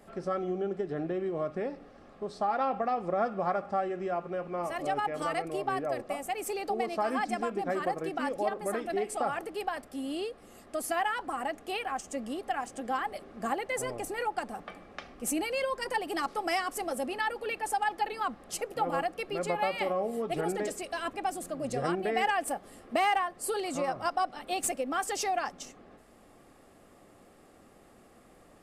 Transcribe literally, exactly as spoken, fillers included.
किसान यूनियन के झंडे भी वहाँ थे, तो सारा बड़ा वृहद भारत था। यदि आपने अपना सर जब आप भारत की बात करते हैं सर, इसीलिए तो मैंने कहा जब आपने भारत की बात की, आपने सांप्रदायिक सौहार्द की बात की, तो सर आप भारत के राष्ट्रगीत राष्ट्रगान गा लेते सर। किसने रोका था? किसी ने नहीं रोका था। लेकिन आप तो, मैं आपसे मजहबी नारों को लेकर सवाल कर रही हूँ, आप छिप तो भारत के पीछे रहे हैं, लेकिन उसने आपके पास उसका कोई जवाब नहीं। बहरहाल सर, बहरहाल सुन लीजिए अब अब एक सेकेंड, मास्टर शिवराज